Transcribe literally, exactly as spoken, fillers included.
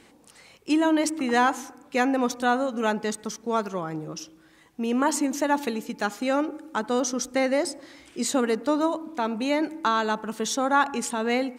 y la honestidad que han demostrado durante estos cuatro años. Mi más sincera felicitación a todos ustedes y, sobre todo, también a la profesora Isabel